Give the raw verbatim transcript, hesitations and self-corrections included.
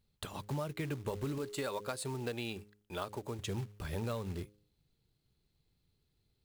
Stock market bubble వచ్చే అవకాశం ఉందని నాకు కొంచెం భయంగా ఉంది.